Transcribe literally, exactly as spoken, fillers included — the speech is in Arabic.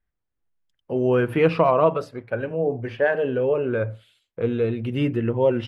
وفي شعراء بس بيتكلموا بشعر اللي هو ال- ال- الجديد، اللي هو